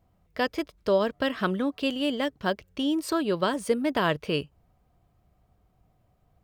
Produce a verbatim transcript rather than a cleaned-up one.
कथित तौर पर हमलों के लिए लगभग तीन सौ युवा जिम्मेदार थे।